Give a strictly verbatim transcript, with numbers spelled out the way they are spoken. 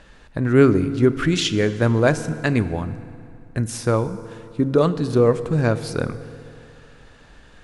And really, you appreciate them less than anyone, and so you don't deserve to have them.